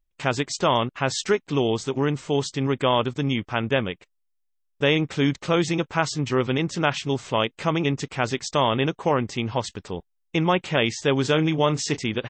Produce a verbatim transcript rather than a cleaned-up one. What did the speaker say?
Kazakhstan has strict laws that were enforced in regard of the new pandemic. They include closing a passenger of an international flight coming into Kazakhstan in a quarantine hospital. In my case, there was only one city that